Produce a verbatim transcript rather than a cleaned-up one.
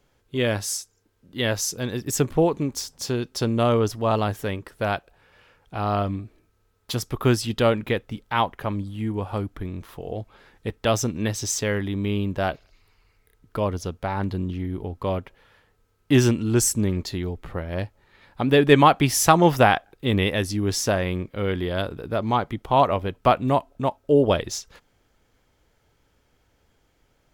Yes, yes, and it's important to, to know as well, I think, that um, just because you don't get the outcome you were hoping for, it doesn't necessarily mean that God has abandoned you or God isn't listening to your prayer. Um, there, there might be some of that in it, as you were saying earlier, that, that might be part of it, but not, not always.